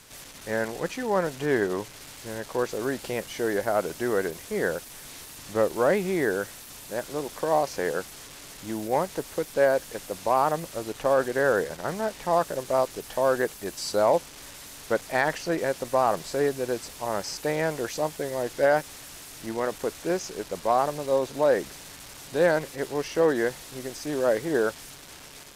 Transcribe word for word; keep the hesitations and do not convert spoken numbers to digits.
And what you want to do, and of course I really can't show you how to do it in here, but right here, that little crosshair, you want to put that at the bottom of the target area. And I'm not talking about the target itself, but actually at the bottom. Say that it's on a stand or something like that. You want to put this at the bottom of those legs. Then it will show you, you can see right here,